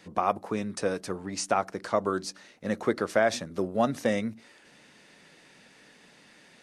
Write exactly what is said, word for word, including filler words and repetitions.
Bob Quinn to, to restock the cupboards in a quicker fashion. The one thing